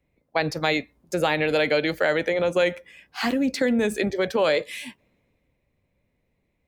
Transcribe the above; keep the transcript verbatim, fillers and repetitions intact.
went to my designer that I go to for everything. And I was like, how do we turn this into a toy?